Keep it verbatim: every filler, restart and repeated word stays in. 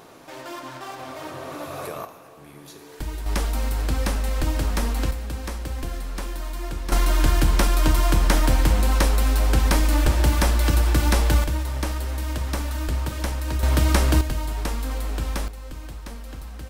God music.